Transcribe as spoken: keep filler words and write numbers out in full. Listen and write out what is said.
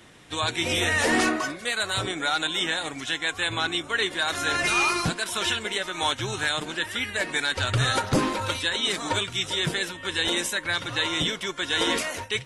दुआ कीजिए। मेरा नाम इमरान अली है और मुझे कहते हैं मानी बड़े प्यार से। अगर सोशल मीडिया पे मौजूद है और मुझे फीडबैक देना चाहते हैं तो जाइए, गूगल कीजिए, फेसबुक पे जाइए, इंस्टाग्राम पे जाइए, यूट्यूब पे जाइए,